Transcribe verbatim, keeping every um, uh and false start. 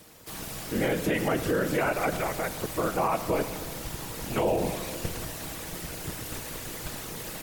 You're going to take my jersey? I, I, I prefer not, but no.